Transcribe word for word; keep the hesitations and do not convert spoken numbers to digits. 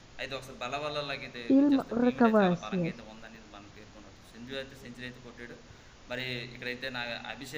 అయితే ఒకసారి బల వల్ల లాగితే రికవర్ ఉందని మనం పేర్కొనవచ్చు. సంజు అయితే సెంచరీ అయితే కొట్టాడు. మరి ఇక్కడైతే నా అభిషేక్